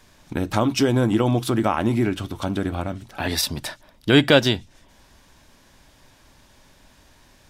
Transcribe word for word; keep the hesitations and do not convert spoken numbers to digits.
네, 다음 주에는 이런 목소리가 아니기를 저도 간절히 바랍니다. 알겠습니다. 여기까지